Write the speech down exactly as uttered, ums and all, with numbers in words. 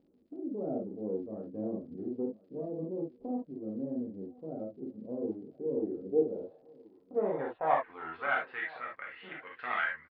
I'm glad the boys aren't down on you, but while the most popular man in his class isn't always a failure in business, being as popular as that takes up a heap of time.